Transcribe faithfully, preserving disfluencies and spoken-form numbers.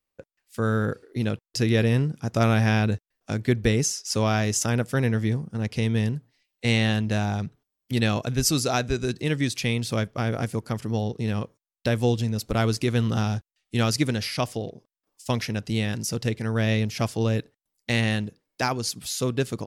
for, you know, to get in. I thought I had a good base. So I signed up for an interview and I came in and, um, you know, this was, uh, the, the interviews changed. So I, I, I feel comfortable, you know, divulging this, but I was given, uh, you know, I was given a shuffle function at the end. So take an array and shuffle it. And that was so difficult